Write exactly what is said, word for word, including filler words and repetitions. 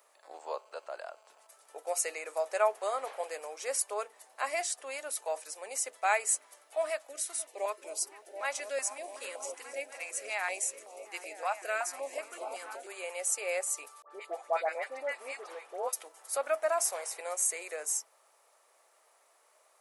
o voto detalhado. O conselheiro Walter Albano condenou o gestor a restituir os cofres municipais com recursos próprios, mais de dois mil quinhentos e trinta e três reais, devido ao atraso no recolhimento do I N S S e por pagamento indevido do imposto sobre operações financeiras.